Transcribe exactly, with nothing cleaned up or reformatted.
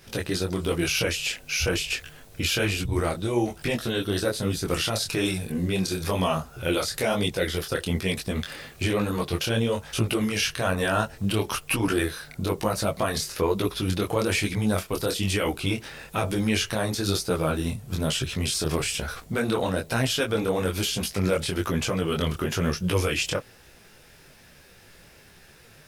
w takiej zabudowie sześć, sześć i sześć góra-dół. Piękną lokalizacją ulicy Warszawskiej między dwoma laskami, także w takim pięknym zielonym otoczeniu. Są to mieszkania, do których dopłaca państwo, do których dokłada się gmina w postaci działki, aby mieszkańcy zostawali w naszych miejscowościach. Będą one tańsze, będą one w wyższym standardzie wykończone, będą wykończone już do wejścia.